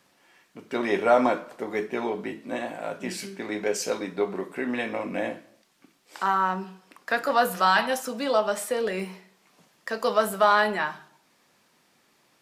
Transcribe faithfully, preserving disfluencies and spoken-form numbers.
Teli ramat, toga je telo bitne, a ti su teli veseli, dobro krmljeno, ne. A kakova zvanja su bila veseli? Kakova zvanja?